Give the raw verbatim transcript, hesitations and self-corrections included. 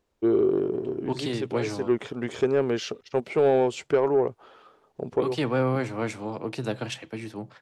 Euh, Ok, Usyk, c'est ouais, pareil, je c'est vois. l'Ukra- l'Ukrainien, mais cha- champion en super lourd, là, en poids Ok, lourd. ouais, ouais, ouais, je vois, je vois. Ok, d'accord, je savais pas du tout.